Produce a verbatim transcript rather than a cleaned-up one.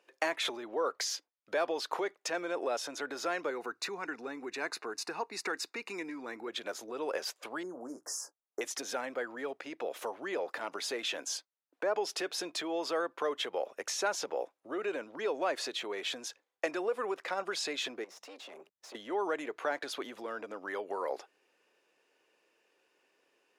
actually works. Babbel's quick ten-minute lessons are designed by over two hundred language experts to help you start speaking a new language in as little as three weeks. It's designed by real people for real conversations. Babbel's tips and tools are approachable, accessible, rooted in real-life situations, and delivered with conversation-based teaching, so you're ready to practice what you've learned in the real world.